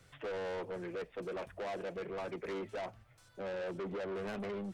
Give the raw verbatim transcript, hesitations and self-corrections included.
sto con il resto della squadra per la ripresa eh, degli allenamenti